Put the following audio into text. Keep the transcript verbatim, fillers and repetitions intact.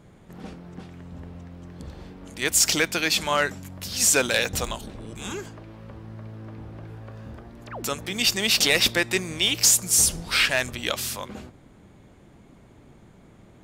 Und jetzt klettere ich mal diese Leiter nach oben. Dann bin ich nämlich gleich bei den nächsten Suchscheinwerfern.